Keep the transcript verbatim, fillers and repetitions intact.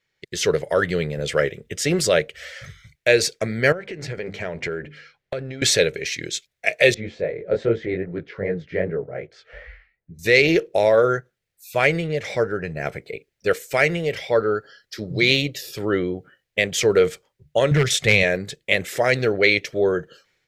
is sort of arguing in his writing. It seems like as Americans have encountered a new set of issues, as you say, associated with transgender rights, they are finding it harder to navigate. They're finding it harder to wade through and sort of understand and find their way toward